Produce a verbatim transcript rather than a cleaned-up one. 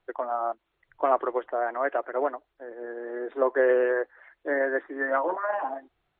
con la con la propuesta de Anoeta, pero bueno, eh, es lo que eh, decidió Goma.